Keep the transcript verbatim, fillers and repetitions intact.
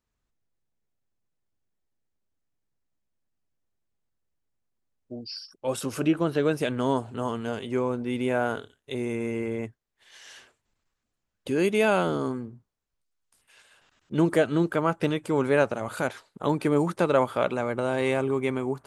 Uf, o sufrir consecuencias. No, no, no. Yo diría. eh, yo diría. mm, Nunca, nunca más tener que volver a trabajar. Aunque me gusta trabajar, la verdad es algo que me gusta